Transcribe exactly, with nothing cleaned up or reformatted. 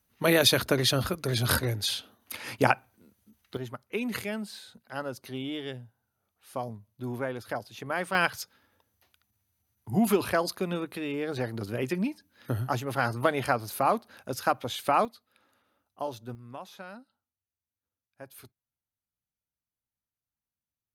Maar jij zegt, er is een, er is een grens. Ja, er is maar één grens aan het creëren van de hoeveelheid geld. Als je mij vraagt, hoeveel geld kunnen we creëren? Zeg ik, dat weet ik niet. Uh-huh. Als je me vraagt, wanneer gaat het fout? Het gaat pas fout als de massa het vertrouwen